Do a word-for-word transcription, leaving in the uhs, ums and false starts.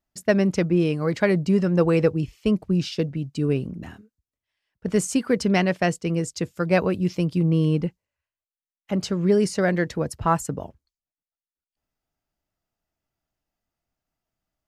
them into being, or we try to do them the way that we think we should be doing them. But the secret to manifesting is to forget what you think you need and to really surrender to what's possible.